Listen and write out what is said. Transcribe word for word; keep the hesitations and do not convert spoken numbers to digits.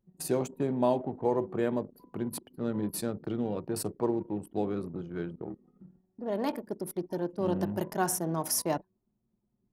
все още малко хора приемат принципите на медицина три нула. Те са първото условие, за да живееш дълго. Добре, нека като в литературата mm. прекрасен нов свят.